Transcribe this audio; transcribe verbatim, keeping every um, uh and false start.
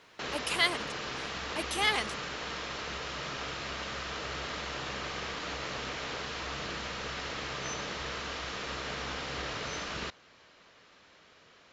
I can't. I can't.